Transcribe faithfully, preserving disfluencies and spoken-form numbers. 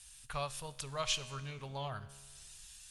Kov felt a rush of renewed alarm.